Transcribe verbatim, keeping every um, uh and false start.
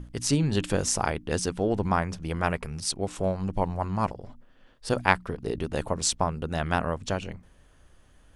It seems at first sight as if all the minds of the Americans were formed upon one model, so accurately do they correspond in their manner of judging.